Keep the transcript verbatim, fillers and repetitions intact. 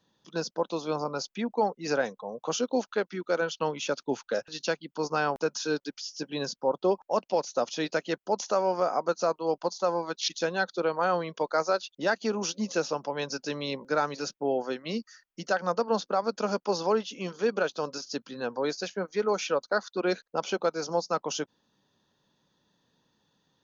sportu związane z piłką i z ręką. Koszykówkę, piłkę ręczną i siatkówkę. Dzieciaki poznają te trzy dyscypliny sportu od podstaw, czyli takie podstawowe abecadło, podstawowe ćwiczenia, które mają im pokazać, jakie różnice są pomiędzy tymi grami zespołowymi i tak na dobrą sprawę trochę pozwolić im wybrać tą dyscyplinę, bo jesteśmy w wielu ośrodkach, w których na przykład jest mocna koszykówka,